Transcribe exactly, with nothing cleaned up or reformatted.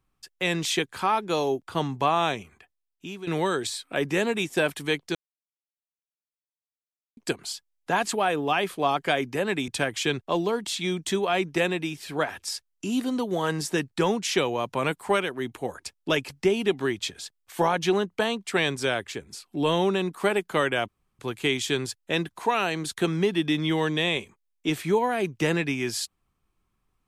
and Chicago combined. Even worse, identity theft victims. That's why LifeLock Identity Detection alerts you to identity threats, even the ones that don't show up on a credit report, like data breaches, fraudulent bank transactions, loan and credit card applications, and crimes committed in your name. If your identity is